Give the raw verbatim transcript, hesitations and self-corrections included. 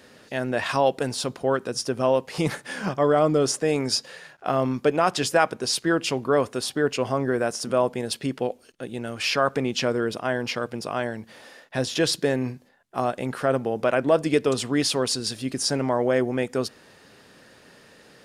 and the help and support that's developing around those things. Um, but not just that, but the spiritual growth, the spiritual hunger that's developing as people, you know, sharpen each other as iron sharpens iron, has just been uh, incredible. But I'd love to get those resources. If you could send them our way, we'll make those